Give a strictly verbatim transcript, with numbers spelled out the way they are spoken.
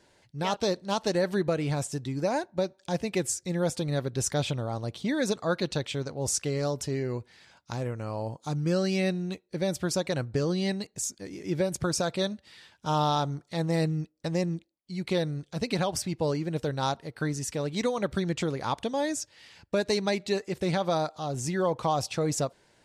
Not yep. that not that everybody has to do that, but I think it's interesting to have a discussion around, like, here is an architecture that will scale to, I don't know, a million events per second, a billion events per second. Um, and then, and then you can, I think it helps people, even if they're not at crazy scale. Like, you don't want to prematurely optimize, but they might, if they have a, a zero cost choice up,